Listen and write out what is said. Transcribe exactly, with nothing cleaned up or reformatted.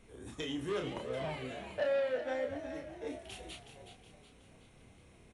You feel me? Hey, baby.